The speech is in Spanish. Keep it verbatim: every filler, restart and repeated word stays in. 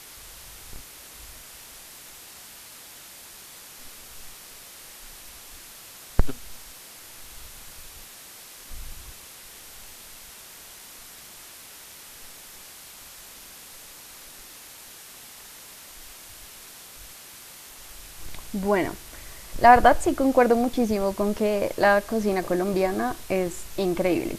Bueno, la verdad sí concuerdo muchísimo con que la cocina colombiana es increíble.